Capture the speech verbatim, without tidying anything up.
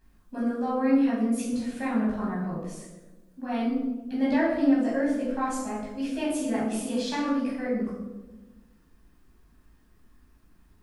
when the lowering heavens seem to frown upon our hopes; when, in the darkening of the earthly prospect, we fancy that we see a shadowy curtain